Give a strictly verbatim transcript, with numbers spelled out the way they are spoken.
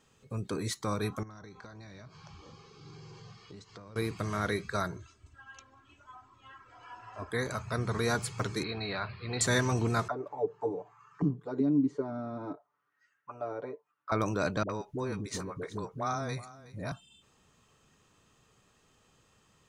untuk histori penarikannya ya. Histori penarikan. Oke, akan terlihat seperti ini ya. Ini saya menggunakan Oppo. Kalian bisa menarik, kalau nggak ada Oppo ya bisa pakai GoPay ya.